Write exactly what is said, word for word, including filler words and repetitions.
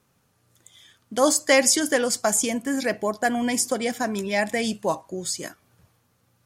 Dos tercios de los pacientes reportan una historia familiar de hipoacusia.